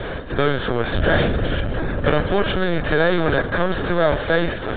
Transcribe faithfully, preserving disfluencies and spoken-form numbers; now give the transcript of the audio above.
those who are strange. But unfortunately today, when it comes to our faith,